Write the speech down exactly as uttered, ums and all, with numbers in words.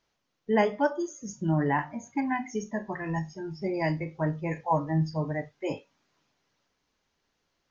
La hipótesis nula es que no exista correlación serial de cualquier orden sobre "P".